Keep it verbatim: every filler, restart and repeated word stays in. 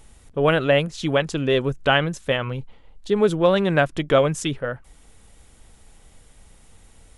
But when at length she went to live with Diamond's family, Jim was willing enough to go and see her.